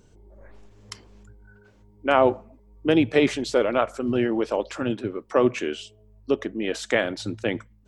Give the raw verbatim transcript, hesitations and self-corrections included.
Now, many patients that are not familiar with alternative approaches look at me askance and think,